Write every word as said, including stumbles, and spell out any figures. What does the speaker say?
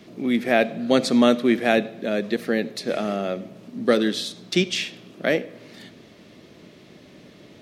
We've had, once a month, we've had uh, different uh, brothers teach, right?